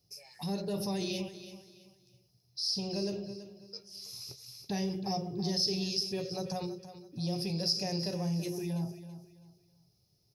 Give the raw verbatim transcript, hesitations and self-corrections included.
हर दफ़ा ये single time आप जैसे ही इस पे अपना थंब या फिंगर स्कैन करवाएंगे तो यहाँ